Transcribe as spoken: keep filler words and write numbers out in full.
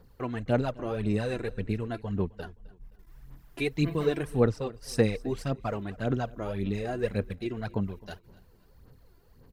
para aumentar la probabilidad de repetir una conducta. ¿Qué tipo de refuerzo se usa para aumentar la probabilidad de repetir una conducta?